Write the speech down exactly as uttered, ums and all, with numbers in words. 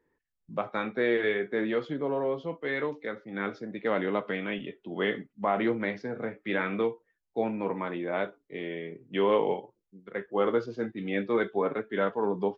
bastante tedioso y doloroso, pero que al final sentí que valió la pena y estuve varios meses respirando con normalidad. Eh, yo recuerdo ese sentimiento de poder respirar por los dos